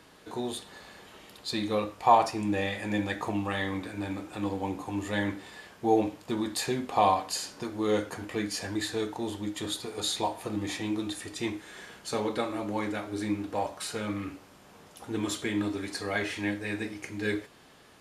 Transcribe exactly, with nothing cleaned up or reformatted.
So you got a part in there and then they come round and then another one comes round. Well, there were two parts that were complete semicircles with just a slot for the machine gun to fit in. So I don't know why that was in the box. Um, there must be another iteration out there that you can do.